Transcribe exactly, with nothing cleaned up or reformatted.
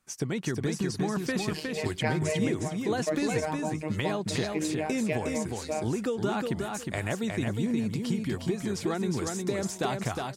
To make your, to business, make your business more efficient, which makes you less busy. busy. MailChimp, invoices, legal documents, and everything you need to keep your business running with Stamps dot com.